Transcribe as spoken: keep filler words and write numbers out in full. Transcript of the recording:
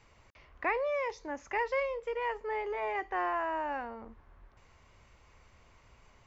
конечно скажи интересное лето